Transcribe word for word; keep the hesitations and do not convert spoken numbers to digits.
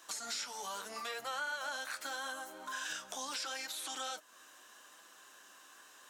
Шуағыңмен ақтан қол жайып сұрады